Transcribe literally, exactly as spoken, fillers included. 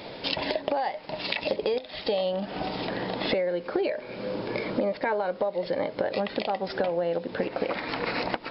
But it is staying fairly clear. I mean, it's got a lot of bubbles in it, but once the bubbles go away, it'll be pretty clear.